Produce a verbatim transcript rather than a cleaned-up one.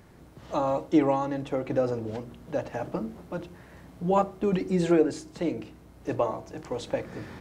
Uh, Iran and Turkey doesn't want that happen, but what do the Israelis think about a prospective